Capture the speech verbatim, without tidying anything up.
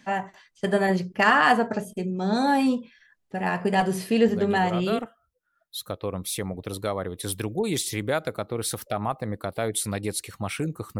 ser dona de casa, para ser mãe, para cuidar dos filhos e do marido. Радар, с которым все могут разговаривать. И с другой есть ребята, которые с автоматами катаются на детских машинках.